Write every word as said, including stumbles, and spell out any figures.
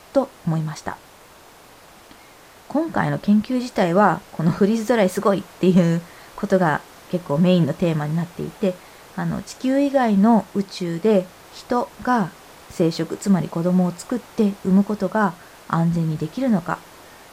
と思いました。今回の研究自体はこのフリーズドライすごいっていうことが結構メインのテーマになっていて、あの地球以外の宇宙で人が生殖、つまり子供を作って産むことが安全にできるのか、